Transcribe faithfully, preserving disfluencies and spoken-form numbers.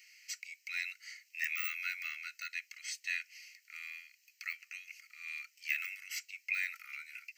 plyn nemáme, máme tady prostě uh, opravdu uh, jenom ruský plyn a nějak